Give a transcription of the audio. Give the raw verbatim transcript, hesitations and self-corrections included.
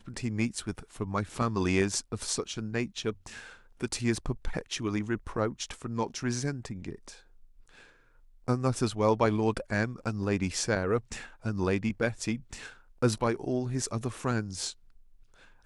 he meets with from my family is of such a nature that he is perpetually reproached for not resenting it, and that as well by Lord M. and Lady Sarah and Lady Betty, as by all his other friends.